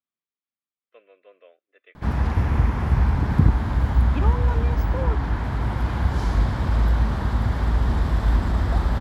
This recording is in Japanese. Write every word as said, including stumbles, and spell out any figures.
どんどんどんどん出ていく。いろんなね